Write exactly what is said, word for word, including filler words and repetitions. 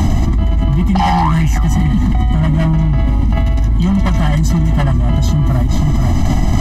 Bitin kami guys kasi talagang yung pagkain sulit talaga, tapos yung price, yung price.